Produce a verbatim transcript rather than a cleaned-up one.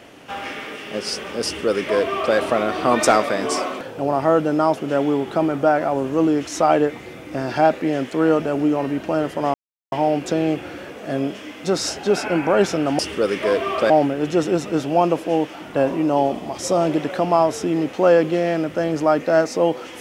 It's, it's really good, play in front of hometown fans. And when I heard the announcement that we were coming back, I was really excited and happy and thrilled that we're going to be playing in front of our home team and just just embracing the moment. It's really good play. moment. It's just it's, it's wonderful that, you know, my son get to come out and see me play again and things like that. So